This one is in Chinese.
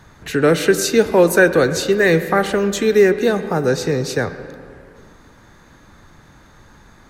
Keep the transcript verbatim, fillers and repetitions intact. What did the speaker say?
指的是气候在短期内发生剧烈变化的现象。